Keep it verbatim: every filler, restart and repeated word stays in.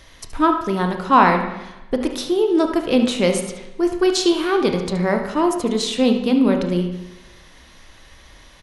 promptly on a card, but the keen look of interest with which he handed it to her caused her to shrink inwardly.